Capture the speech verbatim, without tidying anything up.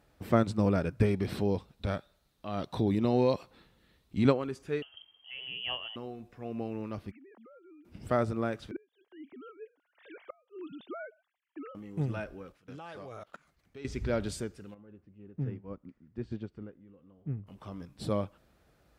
Fans know like the day before that. All right, cool. You know what? You don't want this tape? No promo, no nothing. Thousand likes for. I mean, it was mm. light work for them. Light so work. Basically, I just said to them, I'm ready to get a tape, mm. but this is just to let you lot know mm. I'm coming. So